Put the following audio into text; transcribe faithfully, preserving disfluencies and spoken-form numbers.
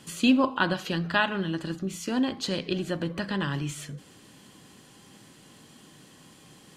Successivo ad affiancarlo nella trasmissione c'è Elisabetta Canalis.